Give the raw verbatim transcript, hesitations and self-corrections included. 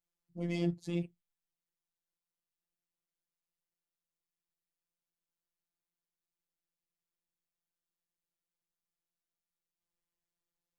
Muy bien, sí.